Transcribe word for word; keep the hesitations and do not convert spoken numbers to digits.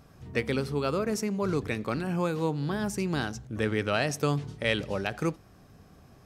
de que los jugadores se involucren con el juego más y más. Debido a esto, el Ola Group